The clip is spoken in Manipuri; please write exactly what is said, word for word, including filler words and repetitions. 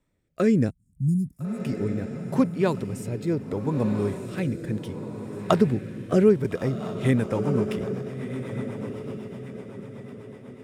ꯑꯩꯅ ꯃꯤꯅꯤꯠ ꯑꯃꯒꯤ ꯑꯣꯏꯅ ꯈꯨꯠ ꯌꯥꯎꯗꯕ ꯁꯥꯖꯦꯜ ꯇꯧꯕ ꯉꯝꯂꯣꯏ ꯍꯥꯏꯅ ꯈꯟꯈꯤ, ꯑꯗꯨꯕꯨ ꯑꯔꯣꯏꯕꯗ ꯑꯩ ꯍꯦꯟꯅ ꯇꯧꯕ ꯉꯝꯈꯤ꯫